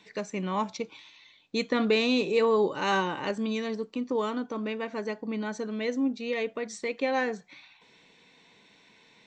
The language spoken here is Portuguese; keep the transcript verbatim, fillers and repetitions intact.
fica sem norte. E também eu, a, as meninas do quinto ano também vai fazer a culminância no mesmo dia. Aí pode ser que elas